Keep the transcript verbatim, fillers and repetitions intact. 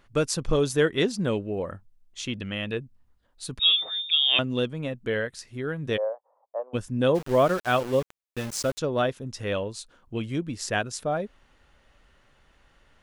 But suppose there is no war, she demanded. Suppose one living at barracks here and there, and with no broader outlook than such a life entails, will you be satisfied?